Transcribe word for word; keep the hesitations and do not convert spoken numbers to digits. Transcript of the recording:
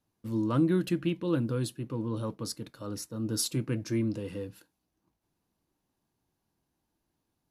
Longer to people, and those people will help us get Khalistan, the stupid dream they have.